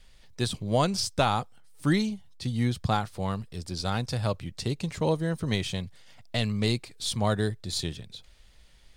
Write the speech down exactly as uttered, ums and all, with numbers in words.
This one-stop, free-to-use platform is designed to help you take control of your information and make smarter decisions.